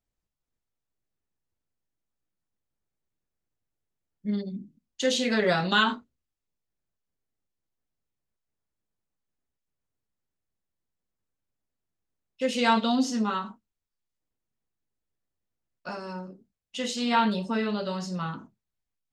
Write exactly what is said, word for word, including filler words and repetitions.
嗯，这是一个人吗？这是一样东西吗？呃，这是一样你会用的东西吗？